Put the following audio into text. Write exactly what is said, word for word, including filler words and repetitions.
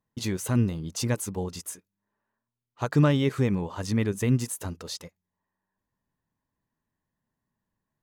にじゅうさんねんいちがつ某日、白米 エフエム を始める前日譚として